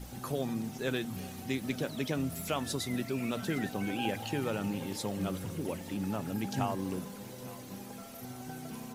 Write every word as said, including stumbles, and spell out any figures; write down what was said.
kon, eller det, det, kan, det kan framstå som lite onaturligt om du E Q:ar den i sång alldeles för hårt innan. Den blir kall och